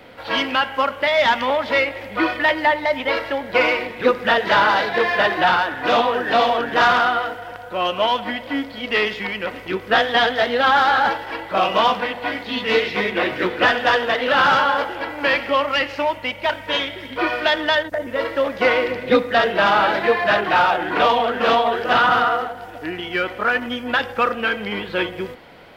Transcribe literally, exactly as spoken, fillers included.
Il m'apportait à manger, youplala, la direction gay, youplala, youplala, lolola. Comment veux-tu qui déjeune, youplala, la lira? Comment veux-tu qui déjeune, youplala, la lira? Mes gorées sont écartées, youplala, la direction gay, youplala, youplala, lolola. Lieu prenez ma cornemuse, youplala.